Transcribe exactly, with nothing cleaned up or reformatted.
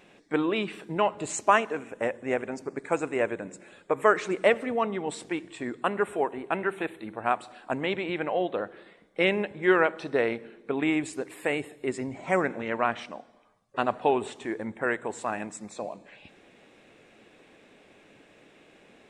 Belief not despite of the evidence, but because of the evidence. But virtually everyone you will speak to, under forty, under fifty perhaps, and maybe even older, in Europe today, believes that faith is inherently irrational and opposed to empirical science and so on.